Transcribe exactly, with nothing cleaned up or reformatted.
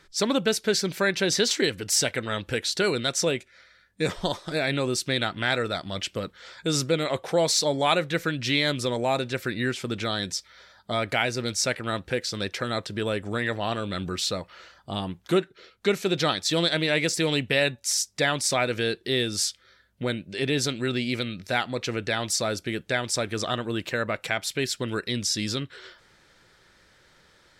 some of the best picks in franchise history have been second round picks too. And that's like, you know, I know this may not matter that much, but this has been across a lot of different G Ms and a lot of different years for the Giants. Uh, guys have been second round picks and they turn out to be like Ring of Honor members. So um, good, good for the Giants. The only, I mean, I guess the only bad downside of it is when it isn't really even that much of a downside, downside because I don't really care about cap space when we're in season.